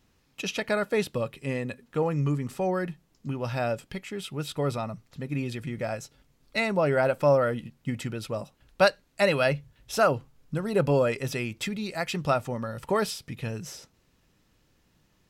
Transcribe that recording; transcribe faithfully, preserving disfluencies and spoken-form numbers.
just check out our Facebook. And going moving forward, we will have pictures with scores on them to make it easier for you guys. And while you're at it, follow our YouTube as well. But anyway, so Narita Boy is a two D action platformer, of course, because